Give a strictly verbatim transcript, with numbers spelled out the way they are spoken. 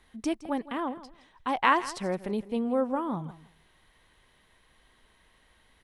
Dick went out. I asked her if anything were wrong.